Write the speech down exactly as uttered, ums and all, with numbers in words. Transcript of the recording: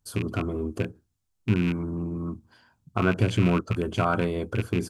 Assolutamente. Mhmm, a me piace molto viaggiare, preferisco